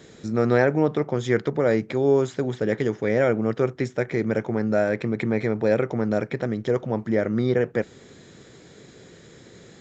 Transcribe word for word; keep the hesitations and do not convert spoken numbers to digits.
¿No, no hay algún otro concierto por ahí que vos te gustaría que yo fuera? ¿Algún otro artista que me recomendara, que me, que me, que me pueda recomendar que también quiero como ampliar mi repertorio?